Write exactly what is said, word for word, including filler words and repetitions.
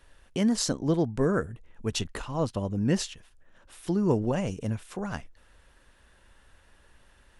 innocent little bird, which had caused all the mischief, flew away in a fright.